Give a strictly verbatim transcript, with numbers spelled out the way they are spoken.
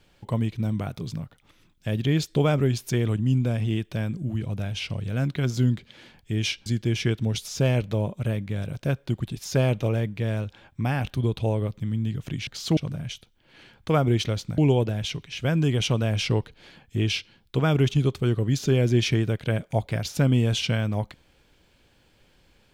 amik nem változnak. Egyrészt továbbra is cél, hogy minden héten új adással jelentkezzünk, és zítését most szerda reggelre tettük, úgyhogy szerda reggel már tudod hallgatni mindig a friss szóadást. Továbbra is lesznek pólóadások és vendéges adások, és továbbra is nyitott vagyok a visszajelzéseitekre, akár személyesen, akár